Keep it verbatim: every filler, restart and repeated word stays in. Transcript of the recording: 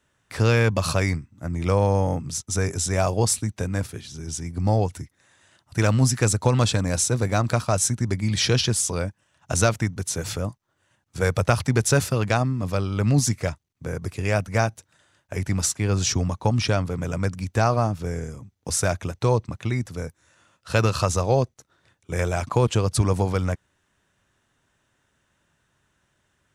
יקרה בחיים. אני לא... זה, זה יהרוס לי את הנפש, זה, זה יגמור אותי. אמרתי לה, מוזיקה זה כל מה שאני אעשה, וגם ככה עשיתי בגיל שש עשרה, עזבתי את בית ספר, ופתחתי בית ספר גם, אבל למוזיקה, בקריית גת. הייתי מזכיר איזשהו מקום שם, ומלמד גיטרה, ועושה הקלטות, מקליט, וחדר חזרות, ללהקות שרצו לבוא ולנגן.